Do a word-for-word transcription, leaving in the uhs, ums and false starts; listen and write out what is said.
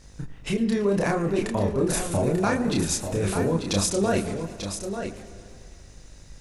Hindu and Arabic are both foreign languages, therefore just alike. Just alike.